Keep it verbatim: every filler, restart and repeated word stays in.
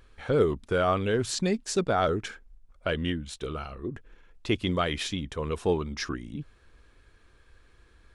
"Hope there are no snakes about," I mused aloud, taking my seat on a fallen tree.